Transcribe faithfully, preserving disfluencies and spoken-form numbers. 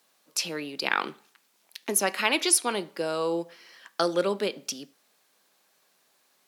tear you down. And so I kind of just want to go a little bit deep